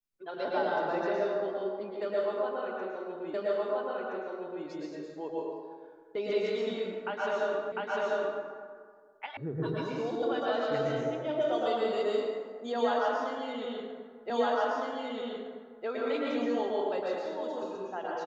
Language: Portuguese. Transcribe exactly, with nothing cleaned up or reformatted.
Não, verdade, mas eu entendo a boa noite, eu falo entendo a boa noite, eu falo isso, tipo, tem gente que acha, acha absurdo, mas eu acho que é essa intenção dele, e eu acho que, eu acho que, eu entendi um pouco, é tipo,